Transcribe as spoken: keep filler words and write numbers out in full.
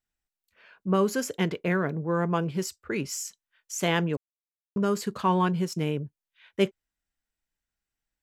Moses and Aaron were among his priests, Samuel among those who call on his name. They